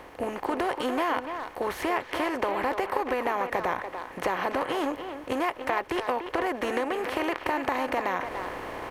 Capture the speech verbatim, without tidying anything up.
ᱩᱱᱠᱩ ᱫᱚ ᱤᱧᱟᱹᱜ ᱠᱩᱥᱤᱭᱟᱜ ᱠᱷᱮᱞ ᱫᱚᱦᱲᱟ ᱛᱮᱠᱚ ᱵᱮᱱᱟᱣ ᱟᱠᱟᱫᱟ, ᱡᱟᱦᱟᱸ ᱫᱚ ᱤᱧ ᱤᱧᱟᱹᱜ ᱠᱟᱹᱴᱤᱡ ᱚᱠᱛᱚ ᱨᱮ ᱫᱤᱱᱟᱹᱢᱤᱧ ᱠᱷᱮᱞᱮᱫ ᱠᱟᱱ ᱛᱟᱦᱮᱸ ᱠᱟᱱᱟ᱾